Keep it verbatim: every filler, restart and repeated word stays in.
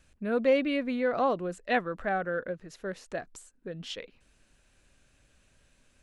No baby of a year old was ever prouder of his first steps than she.